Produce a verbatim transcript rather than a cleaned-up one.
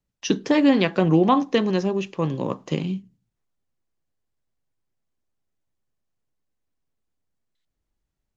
주택은 약간 로망 때문에 살고 싶어 하는 것 같아.